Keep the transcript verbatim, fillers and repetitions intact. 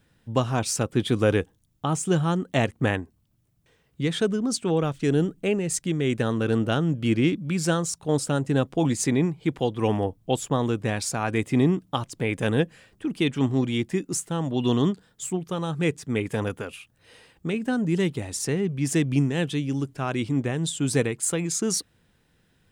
Bahar satıcıları Aslıhan Erkmen. Yaşadığımız coğrafyanın en eski meydanlarından biri Bizans Konstantinopolis'inin hipodromu, Osmanlı Dersaadeti'nin at meydanı, Türkiye Cumhuriyeti İstanbul'unun Sultanahmet Meydanı'dır. Meydan dile gelse bize binlerce yıllık tarihinden süzerek sayısız